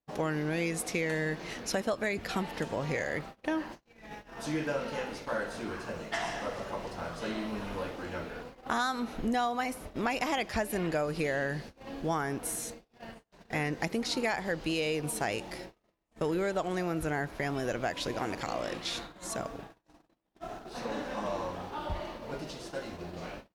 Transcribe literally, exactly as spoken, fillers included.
Born and raised here, so I felt very comfortable here. No. So you had been on campus prior to attending a couple times, like even when you like were younger? Um, no, my my I had a cousin go here once, and I think she got her B A in psych, but we were the only ones in our family that have actually gone to college. So. So, um, what did you study when you were?